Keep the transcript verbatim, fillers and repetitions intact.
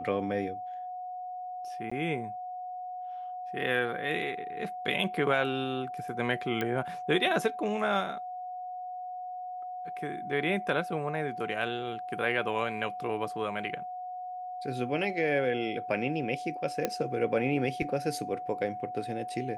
otro medio. Sí. Sí, es, es penca igual que se te mezcle la idea. Debería hacer como una. Es que debería instalarse como una editorial que traiga todo en neutro para Sudamérica. Se supone que el Panini México hace eso, pero Panini México hace súper poca importación a Chile.